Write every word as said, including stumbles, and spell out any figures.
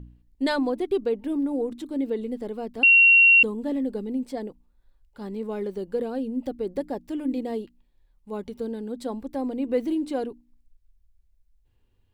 నా మొదటి బెడ్రూమ్ను ఊడ్చుకొని వెళ్ళిన తర్వాత దొంగలను గమనించాను, కానీ వాళ్ళ దగ్గర ఇంత పెద్ద కత్తులుండినాయి. వాటితో నన్ను చంపుతామని బెదిరించారు.